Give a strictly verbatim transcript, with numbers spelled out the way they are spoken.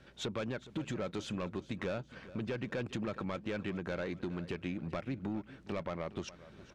Sebanyak tujuh ratus sembilan puluh tiga menjadikan jumlah kematian di negara itu menjadi empat ribu delapan ratus.